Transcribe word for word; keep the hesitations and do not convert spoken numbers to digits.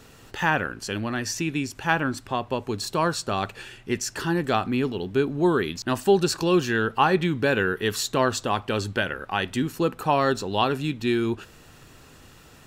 patterns, and when I see these patterns pop up with StarStock, it's kind of got me a little bit worried. Now, full disclosure, I do better if StarStock does better. I do flip cards, a lot of you do.